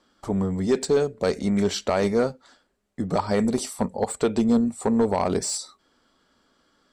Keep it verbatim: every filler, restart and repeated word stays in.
Promovierte bei Emil Staiger über Heinrich von Ofterdingen von Novalis.